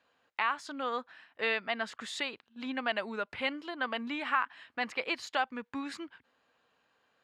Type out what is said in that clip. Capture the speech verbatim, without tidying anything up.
er sådan noget, øh, man har skulle se lige når man er ude at pendle, når man lige har, man skal et stop med bussen,